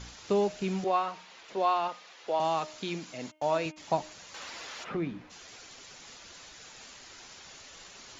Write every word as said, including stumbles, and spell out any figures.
So Kim Hwa, Chua, Hwa, Kim, and Oi Kok. three.